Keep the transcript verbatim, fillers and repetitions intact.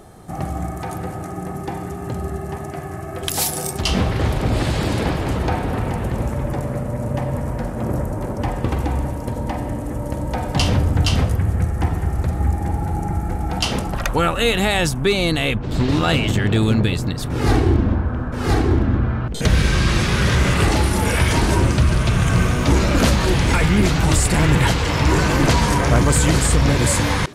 Well, it has been a pleasure doing business with you. I need more stamina. I must use some medicine.